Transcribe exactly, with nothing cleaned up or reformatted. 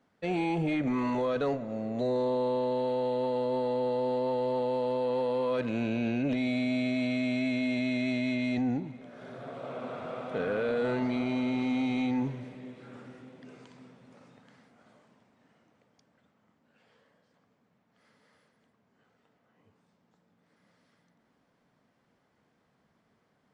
عليهم ولا الضالين آمين.